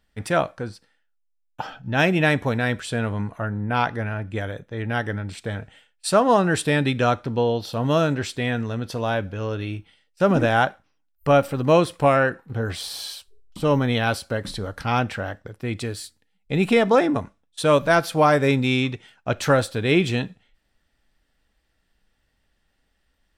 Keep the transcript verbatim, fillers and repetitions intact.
can tell, because ninety-nine point nine percent of them are not going to get it. They're not going to understand it. Some will understand deductibles. Some will understand limits of liability, some of that. But for the most part, there's so many aspects to a contract that they just, and you can't blame them. So that's why they need a trusted agent.